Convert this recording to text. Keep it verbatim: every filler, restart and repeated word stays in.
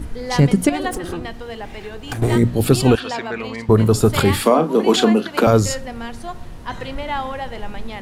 שתציגי לעצמך. אני פרופסור לחסים בינלאומיים באוניברסיטת חיפה וראש המרכז